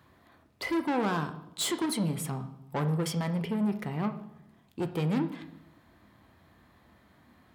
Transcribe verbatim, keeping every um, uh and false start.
퇴고와 추고 중에서 어느 것이 맞는 표현일까요? 이때는